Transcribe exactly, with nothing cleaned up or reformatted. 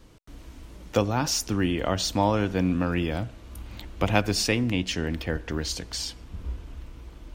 The last three are smaller than Maria, but have the same nature and characteristics.